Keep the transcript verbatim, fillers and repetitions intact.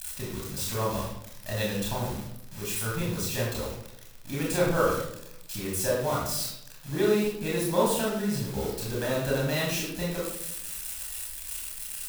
did with Nostromo, and in a tone which for him was gentle. Even to her, he had said once, "Really, it is most unreasonable to demand that a man should think of